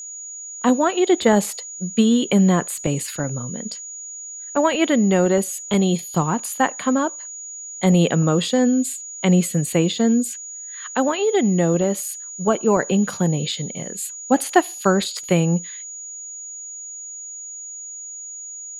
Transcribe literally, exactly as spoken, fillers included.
I want you to just be in that space for a moment. I want you to notice any thoughts that come up, any emotions, any sensations. I want you to notice what your inclination is. What's the first thing